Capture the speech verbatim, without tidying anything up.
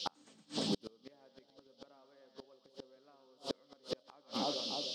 gudoomiyaha degmada Baraawe ee gobolka Shabeellaha Hoose Cumar Sheekh Cabdi